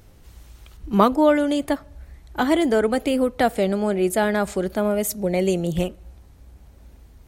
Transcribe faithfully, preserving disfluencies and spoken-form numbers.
މަގު އޮޅުނީތަ؟ އަހަރެން ދޮރުމަތީ ހުއްޓާ ފެނުމުން ރިޒާނާ ފުރަތަމަވެސް ބުނެލީ މިހެން